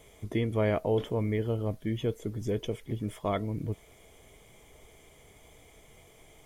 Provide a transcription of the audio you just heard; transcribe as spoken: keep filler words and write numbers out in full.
Zudem war er Autor mehrerer Bücher zu gesellschaftlichen Fragen und Motiven.